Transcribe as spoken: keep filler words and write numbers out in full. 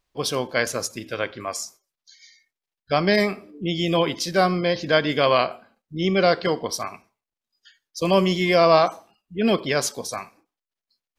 ご紹介させていただきます。画面右の一段目左側、新村京子さん。その右側、柚木靖子さん。